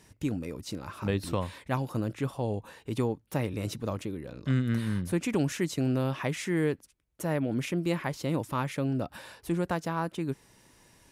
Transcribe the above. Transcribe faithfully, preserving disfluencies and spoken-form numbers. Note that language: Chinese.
并没有进来汉地，没错，然后可能之后也就再也联系不到这个人了。嗯嗯嗯，所以这种事情呢，还是在我们身边还鲜有发生的。所以说大家这个